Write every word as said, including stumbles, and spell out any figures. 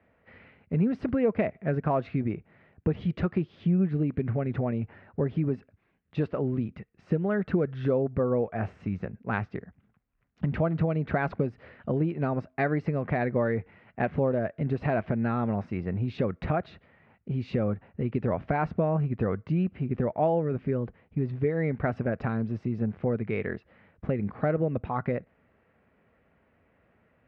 And he was simply okay as a college Q B. But he took a huge leap in twenty twenty where he was just elite, similar to a Joe Burrow-esque season last year. In twenty twenty, Trask was elite in almost every single category at Florida and just had a phenomenal season. He showed touch. He showed that he could throw a fastball. He could throw deep. He could throw all over the field. He was very impressive at times this season for the Gators. Played incredible in the pocket.